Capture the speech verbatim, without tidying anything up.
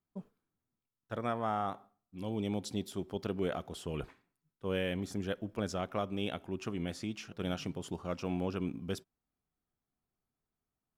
Trnava novú nemocnicu potrebuje ako soľ. To je, myslím, že úplne základný a kľúčový message, ktorý našim poslucháčom môžem bez